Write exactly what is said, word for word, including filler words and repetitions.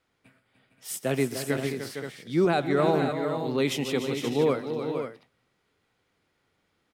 Study the scriptures. You have your own relationship with the Lord.